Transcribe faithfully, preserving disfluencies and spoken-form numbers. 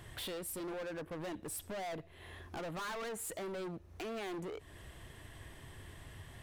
in order to prevent the spread of the virus, and they and